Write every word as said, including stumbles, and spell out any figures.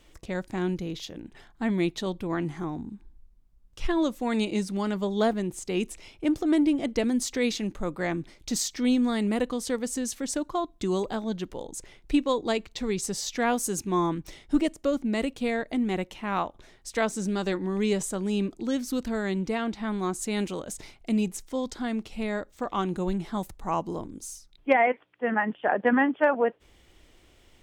Care Foundation. I'm Rachel Dornhelm. California is one of eleven states implementing a demonstration program to streamline medical services for so-called dual eligibles, people like Teresa Strauss's mom, who gets both Medicare and Medi-Cal. Strauss's mother, Maria Salim, lives with her in downtown Los Angeles and needs full-time care for ongoing health problems. Yeah, it's dementia. Dementia with